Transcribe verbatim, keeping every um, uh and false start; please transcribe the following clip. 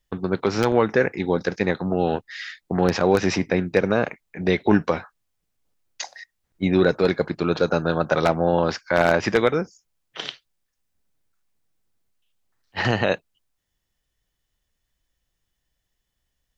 un montón de cosas a Walter y Walter tenía como, como esa vocecita interna de culpa y dura todo el capítulo tratando de matar a la mosca. ¿Sí te acuerdas?